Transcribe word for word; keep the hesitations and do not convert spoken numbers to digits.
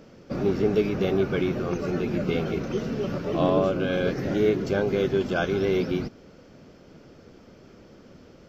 अपनी ज़िंदगी देनी पड़ी तो हम ज़िंदगी देंगे और ये एक जंग है जो जारी रहेगी।